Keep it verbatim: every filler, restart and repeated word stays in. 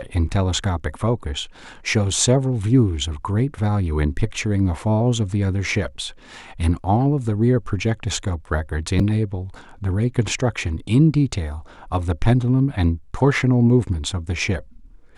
in telescopic focus shows several views of great value in picturing the falls of the other ships, and all of the rear projectoscope records enable the reconstruction in detail of the pendulum and torsional movements of the ship.